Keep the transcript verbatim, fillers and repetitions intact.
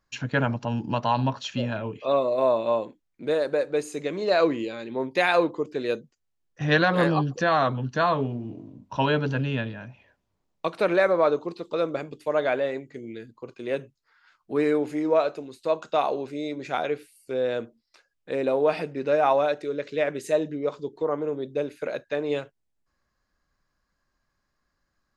مش فاكرها، ما طم- ما تعمقتش فيها قوي. اه اه اه ب... ب... بس جميله قوي يعني، ممتعه قوي كره اليد. هي لعبة يعني أك- ممتعة ممتعة وقوية بدنيا يعني. اكتر لعبه بعد كره القدم بحب اتفرج عليها يمكن كره اليد. و- وفي وقت مستقطع، وفي مش عارف آه، آه، لو واحد بيضيع وقت يقول لك لعب سلبي، وياخد الكرة منهم يديها للفرقة التانية.